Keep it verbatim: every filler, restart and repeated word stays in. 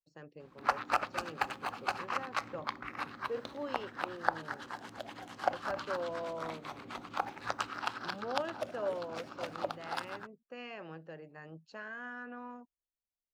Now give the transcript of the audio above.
Sempre in conversazione su questo progetto, per cui, mhmm, è stato, mhmm, molto sorridente, molto ridanciano,